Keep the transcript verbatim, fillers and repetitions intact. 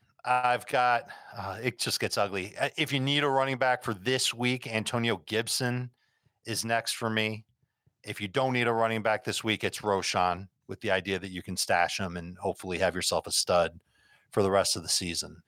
I've got uh, it just gets ugly. If you need a running back for this week, Antonio Gibson is next for me. If you don't need a running back this week, it's Roschon, with the idea that you can stash him and hopefully have yourself a stud for the rest of the season.